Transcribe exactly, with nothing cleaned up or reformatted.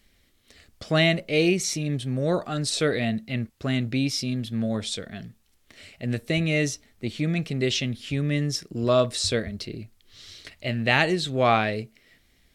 Plan A seems more uncertain and Plan B seems more certain. And the thing is, the human condition, humans love certainty. And that is why